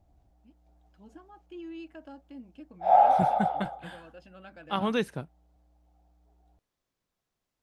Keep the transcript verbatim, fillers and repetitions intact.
え、戸ざまっていう言い方って結構珍しいんですけど、私の中では。あ、本当ですか？